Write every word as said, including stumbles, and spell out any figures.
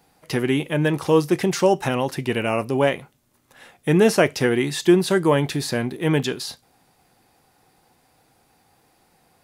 activity and then close the control panel to get it out of the way. In this activity, students are going to send images.